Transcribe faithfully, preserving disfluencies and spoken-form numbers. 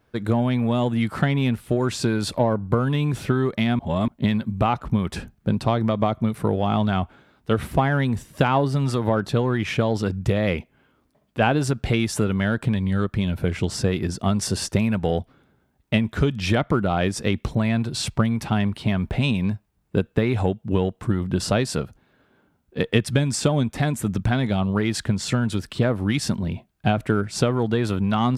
it going well. The Ukrainian forces are burning through ammo in Bakhmut. Been talking about Bakhmut for a while now. They're firing thousands of artillery shells a day. That is a pace that American and European officials say is unsustainable and could jeopardize a planned springtime campaign that they hope will prove decisive. It's been so intense that the Pentagon raised concerns with Kiev recently after several days of non